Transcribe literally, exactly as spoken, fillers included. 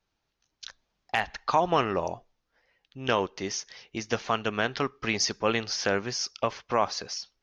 At common law, notice is the fundamental principle in service of process.